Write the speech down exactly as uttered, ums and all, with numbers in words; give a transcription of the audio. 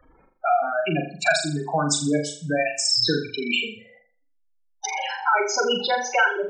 uh, you know, testing the accordance with that certification? All right, so we've just gotten the